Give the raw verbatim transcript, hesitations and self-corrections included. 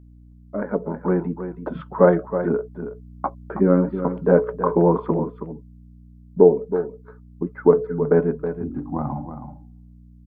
I have already described the, the appearance of that colossal bulk, which was embedded in the ground.